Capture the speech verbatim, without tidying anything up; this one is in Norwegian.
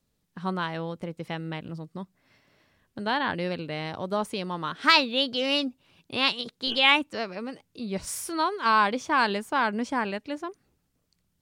Han er jo trettifem eller noe sånt nå. Men der er det jo veldig... Og da sier mamma, herregud, det er ikke greit. Men jøsse navn, er det kjærlighet, så er det noe kjærlighet, liksom.